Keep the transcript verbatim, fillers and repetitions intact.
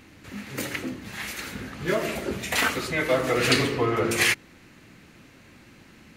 Jo, přesně tak, tady se to spojuje.